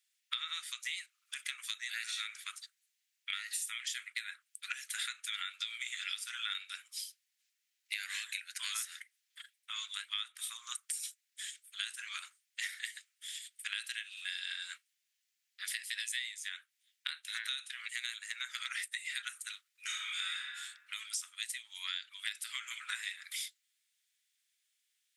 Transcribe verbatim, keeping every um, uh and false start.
اه اه فاضيين، دول كانوا فاضيين هينزلوا عندي فترة. ما استعملوش قبل كده، رحت اخدت من عند امي العطور اللي عندها. يا راجل بتهزر؟ اه والله. وقعدت اخلط في العطر بقى في العطر ال في, في الازايز يعني. قعدت احط عطر من هنا لهنا، ورحت ايه رحت لهم لصاحبتي وبعتهم لهم لها يعني.